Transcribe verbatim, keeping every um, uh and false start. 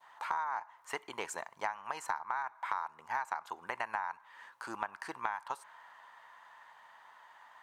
ถ้า Set Index เนี่ยยังไม่สามารถผ่านหนึ่งพันห้าร้อยสามสิบได้นานๆคือมันขึ้นมาทด